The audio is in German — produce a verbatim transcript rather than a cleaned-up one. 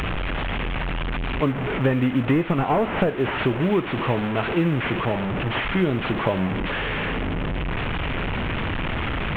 Und wenn die Idee von der Auszeit ist, zur Ruhe zu kommen, nach innen zu kommen, ins Spüren zu kommen,